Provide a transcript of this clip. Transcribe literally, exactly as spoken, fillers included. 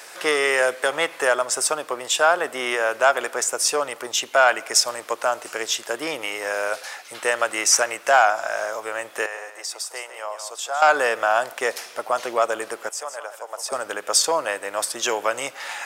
che permette all'amministrazione provinciale di dare le prestazioni principali che sono importanti per i cittadini eh, in tema di sanità, eh, ovviamente di sostegno sociale, ma anche per quanto riguarda l'educazione e la formazione delle persone, dei nostri giovani,